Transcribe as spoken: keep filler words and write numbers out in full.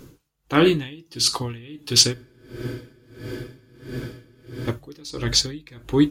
Tallinna ehituskooli ehitusepp, kuidas oleks õige puit